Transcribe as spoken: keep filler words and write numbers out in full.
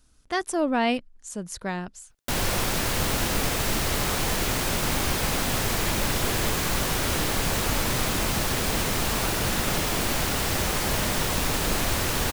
"That's all right," said Scraps.